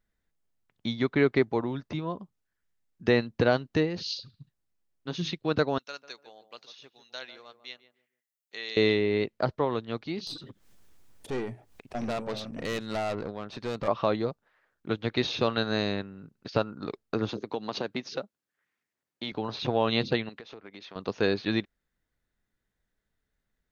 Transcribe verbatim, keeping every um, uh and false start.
Y yo creo que por último, de entrantes, no sé si cuenta como entrante o como plato secundario más bien. Eh, ¿has probado los ñoquis? Sí, también he Quizá pues probado en ñoquis. la, bueno, en el sitio donde he trabajado yo, los ñoquis son en, en- están, lo- los hacen con masa de pizza y con una salsa boloñesa y un queso riquísimo. Entonces yo diría